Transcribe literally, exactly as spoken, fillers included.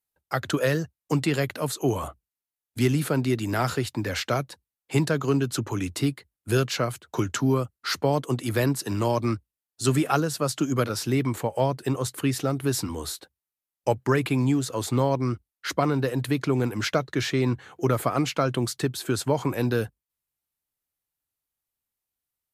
Aktuell und direkt aufs Ohr. Wir liefern dir die Nachrichten der Stadt, Hintergründe zu Politik, Wirtschaft, Kultur, Sport und Events im Norden, sowie alles, was du über das Leben vor Ort in Ostfriesland wissen musst. Ob Breaking News aus Norden, spannende Entwicklungen im Stadtgeschehen oder Veranstaltungstipps fürs Wochenende,